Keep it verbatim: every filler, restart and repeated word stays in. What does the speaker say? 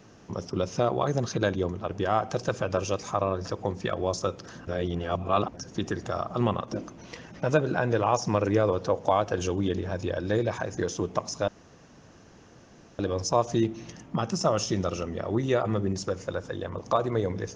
الثلاثاء وأيضا خلال يوم الأربعاء ترتفع درجات الحرارة لتكون في أواسط عين أبرالات في تلك المناطق. نذهب الآن للعاصمة الرياض والتوقعات الجوية لهذه الليلة، حيث يسود طقس غالبا صافي مع تسعة وعشرين درجة مئوية. أما بالنسبة للثلاث أيام القادمة يوم الاثنين